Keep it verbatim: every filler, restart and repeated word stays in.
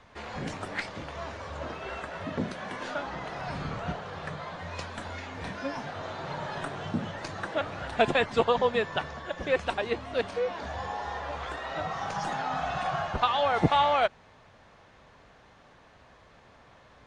他在桌后面打，越打越碎。Power Power。